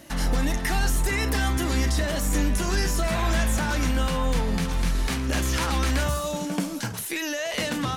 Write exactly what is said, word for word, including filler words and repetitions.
When it cuts deep down through your chest into your soul, that's how you know. That's how I know. I feel it in my